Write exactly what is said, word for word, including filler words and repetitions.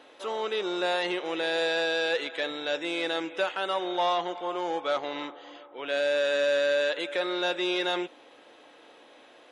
رسول الله أولئك الذين امتحن الله قلوبهم أولئك الذين